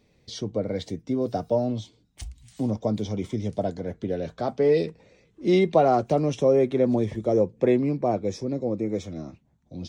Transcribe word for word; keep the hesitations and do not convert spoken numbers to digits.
súper restrictivo, tapón, unos cuantos orificios para que respire el escape. Y para adaptar nuestro audio aquí le he modificado Premium para que suene como tiene que sonar. Un